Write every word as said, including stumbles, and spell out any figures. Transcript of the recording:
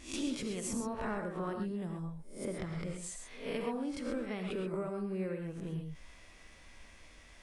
Teach me a small part of what you know, said Dantes, if only to prevent your growing weary of me.